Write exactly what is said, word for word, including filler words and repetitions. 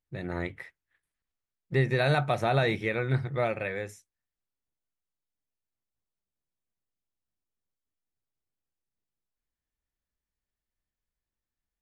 de Nike. Desde la, la pasada la dijeron, pero al revés.